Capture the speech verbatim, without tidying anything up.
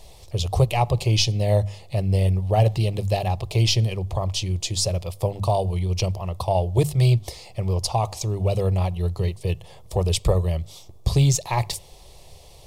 There's a quick application there, and then right at the end of that application, it'll prompt you to set up a phone call where you'll jump on a call with me, and we'll talk through whether or not you're a great fit for this program. Please act